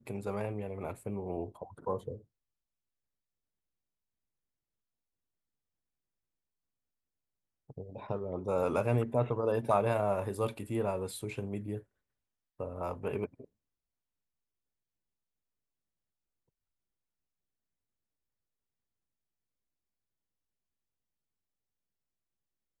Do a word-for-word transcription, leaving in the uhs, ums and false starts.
كان زمان يعني من ألفين وخمستاشر. ده حلو، ده الأغاني بتاعته بدأ يطلع عليها هزار كتير على السوشيال ميديا. فبقى